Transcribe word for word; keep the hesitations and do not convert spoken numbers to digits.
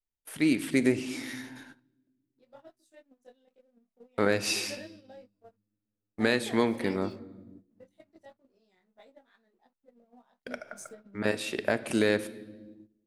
فري فري دي. يبقى احط شويه موتزاريلا كده من فوق، يعني ماشي. موتزاريلا لايت برضه. طب انت ماشي في ممكن اه. العادي بتحب تاكل ايه يعني، بعيدا عن الاكل اللي هو اكل المسلمين؟ ماشي أكل.